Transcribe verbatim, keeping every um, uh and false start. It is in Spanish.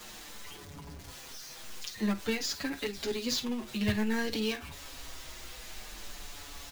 la pesca, el turismo y la ganadería.